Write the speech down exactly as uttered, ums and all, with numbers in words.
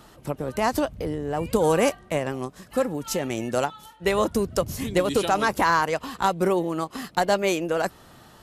Proprio al teatro l'autore erano Corbucci e Amendola. Devo tutto, Quindi, devo diciamo... tutto a Macario, a Bruno, ad Amendola.